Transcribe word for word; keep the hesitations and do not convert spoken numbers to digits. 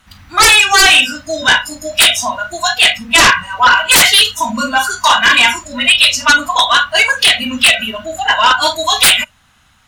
ไม่เว้ยคือกูแบบคือกูเก็บของแล้วกูก็เก็บทุกอย่างแล้วว่าเนี่ยที่ของมึงแล้วคือก่อนหน้านี้คือกูไม่ได้เก็บใช่ป่ะมึงก็บอกว่าเอ้ยมึงเก็บดิมึงเก็บดิแล้วกูก็แบบว่าเออกูก็เก็บ